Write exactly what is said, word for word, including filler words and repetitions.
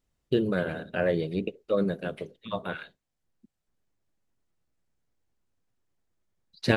ขึ้นมาอะไรอย่างนี้เป็นต้นนะครับผมชอบอ่านใช่